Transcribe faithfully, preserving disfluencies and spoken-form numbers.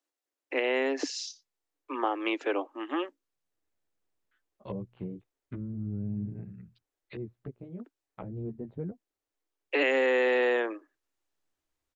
Es mamífero. Ujú. Ok. Mm, ¿es pequeño a nivel del suelo? Eh,